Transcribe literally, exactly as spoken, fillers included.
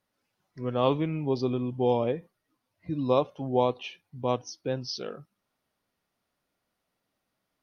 When Alvin was a little boy, he loved to watch Bud Spencer.